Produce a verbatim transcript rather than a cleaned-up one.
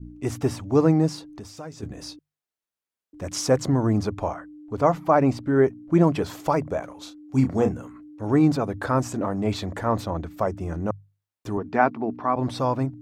It's this willingness, decisiveness, that sets Marines apart. With our fighting spirit, we don't just fight battles, we win them. Marines are the constant our nation counts on to fight the unknown. Through adaptable problem solving,